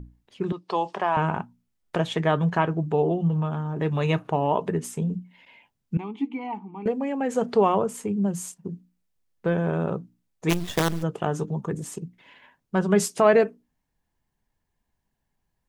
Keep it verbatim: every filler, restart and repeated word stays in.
que lutou para para chegar num cargo bom numa Alemanha pobre, assim. Não de guerra, uma Alemanha mais atual, assim, mas ah, vinte anos atrás, alguma coisa assim. Mas uma história